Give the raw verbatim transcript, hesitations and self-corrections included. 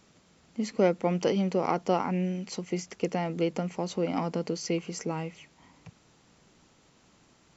this could have prompted him to utter unsophisticated and blatant falsehoods in order to save his life